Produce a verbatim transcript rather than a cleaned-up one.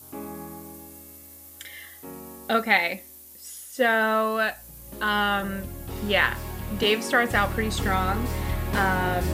Okay, so, um, yeah, Dave starts out pretty strong. Um,